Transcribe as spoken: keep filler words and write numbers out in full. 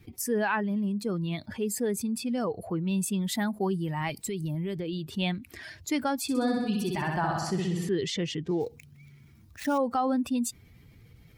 自二零零九年黑色星期六毁灭性山火以来最炎热的一天，最高气温预计达到四十四摄氏度。受高温天气